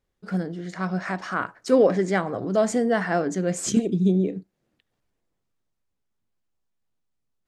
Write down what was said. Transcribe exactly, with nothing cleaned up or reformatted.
可能就是他会害怕。就我是这样的，我到现在还有这个心理阴影。